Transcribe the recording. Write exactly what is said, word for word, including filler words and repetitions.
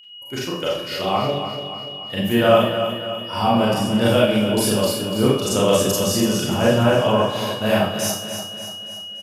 für Stuttgart geschlagen. Entweder haben halt diese Niederlage gegen Borussia was bewirkt, dass da was jetzt passiert ist in Heidenheim, aber naja, es